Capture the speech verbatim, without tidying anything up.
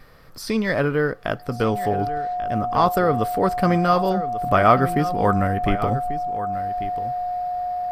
senior editor at The Billfold, and the author of the forthcoming novel, The Biographies of Ordinary People.